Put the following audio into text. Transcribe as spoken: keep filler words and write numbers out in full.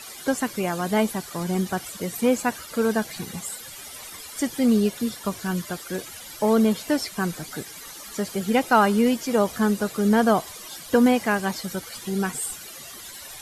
ヒット作や話題作を連発する制作プロダクションです。堤幸彦監督、大根仁監督、そして平川雄一郎監督などヒットメーカーが所属しています。